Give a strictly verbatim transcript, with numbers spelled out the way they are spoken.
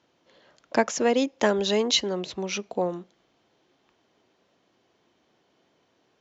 как сварить там женщинам с мужиком